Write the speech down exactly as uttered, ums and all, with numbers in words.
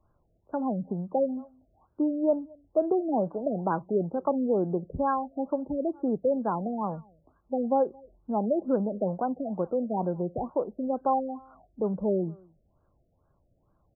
trong hành chính công. Tuy nhiên, tân binh này cũng đảm bảo quyền cho con người được theo hay không theo bất kỳ tôn giáo nào. Do vậy, nhà nước thừa nhận tầm quan trọng của tôn giáo đối với xã hội Singapore, đồng thời